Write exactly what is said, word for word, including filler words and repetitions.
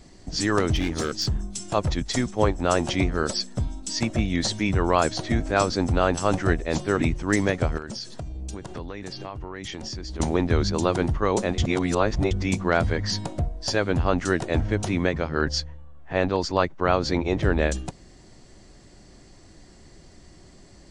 zero gigahertz, up to two point nine gigahertz, C P U speed arrives two thousand nine hundred thirty-three megahertz, with the latest operation system Windows eleven Pro and H D D graphics, seven hundred fifty megahertz, handles like browsing internet.